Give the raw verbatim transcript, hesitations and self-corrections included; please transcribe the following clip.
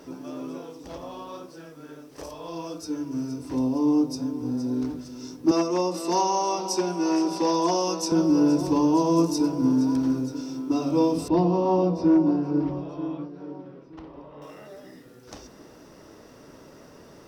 فاطمه فاطمه مرا فاطمه فاطمه فاطمه مرا فاطمه